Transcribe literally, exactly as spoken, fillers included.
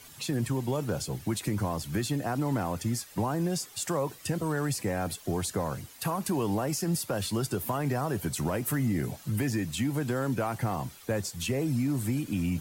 into a blood vessel, which can cause vision abnormalities, blindness, stroke, temporary scabs, or scarring. Talk to a licensed specialist to find out if it's right for you. Visit Juvederm dot com. That's J U V E